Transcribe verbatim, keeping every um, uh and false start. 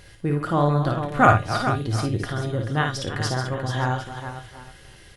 We will call on Doctor Price for you to see the kind of master Cassandra will have.